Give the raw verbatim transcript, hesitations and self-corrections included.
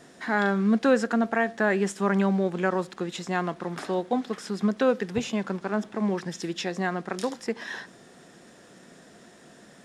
Метою законопроекту є створення умов для розвитку вітчизняного промислового комплексу з метою підвищення конкурентоспроможності вітчизняної продукції